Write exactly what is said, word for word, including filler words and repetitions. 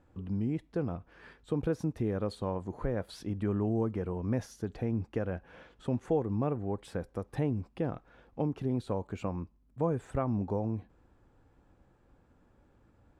myterna som presenteras av chefsideologer och mästertänkare som formar vårt sätt att tänka omkring saker som vad är framgång,